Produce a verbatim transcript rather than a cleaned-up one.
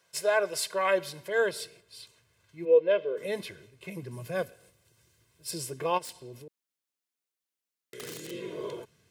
It's that of the scribes and Pharisees. You will never enter the kingdom of heaven. This is the gospel of the Lord.